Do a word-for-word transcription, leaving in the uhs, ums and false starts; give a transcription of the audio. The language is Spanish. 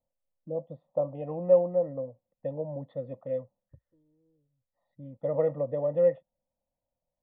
No, pues también una, una no. Tengo muchas, yo creo. Mm. Sí, pero por ejemplo, de One Direction.